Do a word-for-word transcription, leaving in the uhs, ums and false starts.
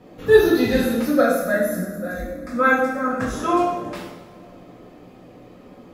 This is just super spicy. Like, but um, so